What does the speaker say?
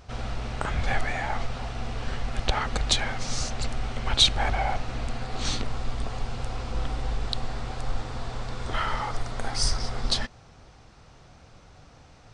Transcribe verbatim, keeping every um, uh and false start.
And there we have a darker chest, much better. Oh, this is a change.